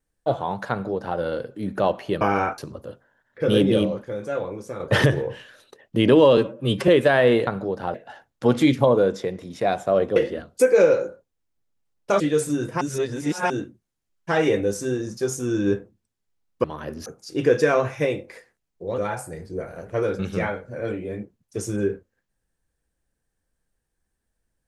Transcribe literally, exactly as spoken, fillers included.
我好像看过他的预告片吧什么的。可能有，你你可能在网络上有看过。你如果你可以在看过他的不剧透的前提下，稍微跟我讲。这个道具就是他，实际是他演的是就是吗？还是一个叫 Hank， 我忘了 last name 是吧？他的家、嗯、他的语言就是